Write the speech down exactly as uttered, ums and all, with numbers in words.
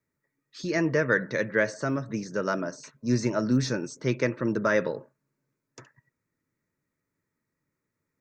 He endeavored to address some of these dilemmas using allusions taken from the Bible.